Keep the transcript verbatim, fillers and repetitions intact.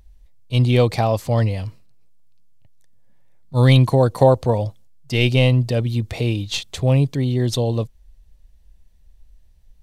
Indio, California. Marine Corps Corporal Dagan W. Page, twenty-three years old, of